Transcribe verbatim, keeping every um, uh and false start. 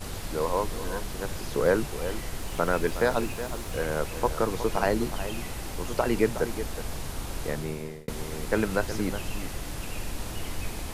لو هو نفس السؤال، فانا بالفعل آه بفكر بصوت عالي، بصوت عالي جدا، يعني بكلم نفسي